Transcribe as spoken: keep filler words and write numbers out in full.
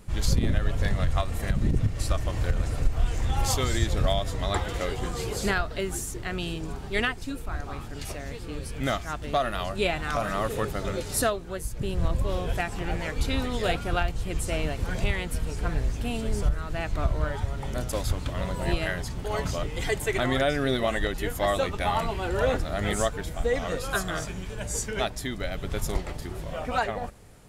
Just seeing everything, like how the families and stuff up there, like the facilities are awesome. I like the coaches. Now, is, I mean, you're not too far away from Syracuse. No, probably, about an hour. Yeah, an hour. About an hour, forty-five minutes. So was being local factored in there too? Like a lot of kids say, like their parents can come to the games and all that, but or that's also fun. Like my yeah. parents can come, but I mean, I didn't really want to go too far, like down. I mean, Rutgers five hours. Uh-huh. Not too bad, but that's a little bit too far.